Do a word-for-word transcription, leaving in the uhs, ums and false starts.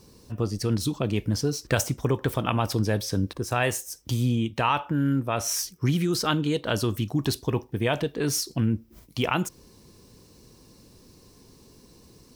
Position des Suchergebnisses, dass die Produkte von Amazon selbst sind. Das heißt, die Daten, was Reviews angeht, also wie gut das Produkt bewertet ist und die Anzahl